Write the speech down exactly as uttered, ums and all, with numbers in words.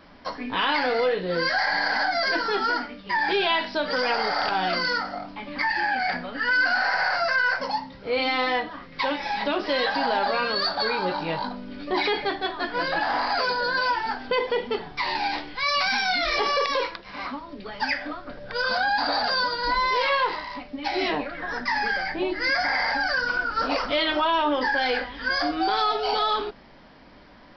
I don't know what it is. He acts up around this time. Yeah, don't, don't say it too loud. Ron will agree with you. yeah. yeah. He, in a while he'll say, Mom, Mom.